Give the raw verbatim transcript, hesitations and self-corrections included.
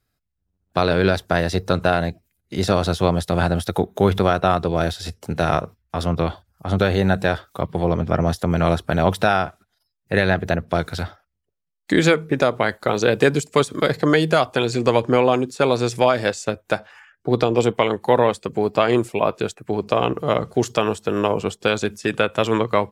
paljon ylöspäin. Ja sitten on tämä iso osa Suomesta on vähän tämmöistä kuihtuvaa ja taantuvaa, jossa sitten tämä asunto, asuntojen hinnat ja kauppavolyymit varmaan sitten on mennyt alaspäin. Onko tämä edelleen pitänyt paikkansa? Kyllä se pitää paikkaansa. Ja tietysti vois, ehkä me itse ajattelen sillä tavalla, että me ollaan nyt sellaisessa vaiheessa, että puhutaan tosi paljon koroista, puhutaan inflaatiosta, puhutaan ö, kustannusten noususta ja sitten siitä, että asuntokauppa